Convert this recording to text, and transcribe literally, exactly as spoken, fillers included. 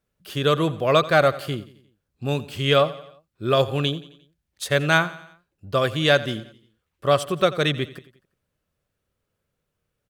କ୍ଷୀରରୁ ବଳକା ରଖି ମୁଁ ଘିଅ, ଲହୁଣୀ, ଛେନା, ଦହି ଆଦି ପ୍ରସ୍ତୁତ କରି ବିକ୍ରି